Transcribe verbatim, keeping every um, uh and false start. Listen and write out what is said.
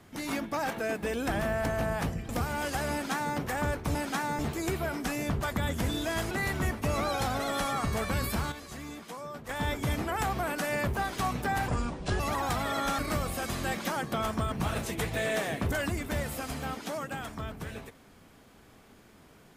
மறைச்சுக்கிட்டே